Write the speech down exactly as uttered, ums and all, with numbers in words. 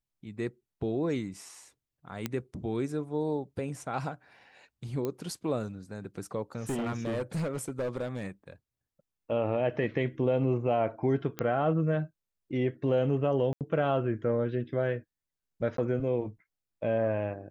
E depois, aí depois eu vou pensar em outros planos, né? Depois que eu alcançar Sim, a sim. meta, você dobra a meta. Aham, é, tem, tem planos a curto prazo, né? E planos a longo prazo. Então a gente vai, vai fazendo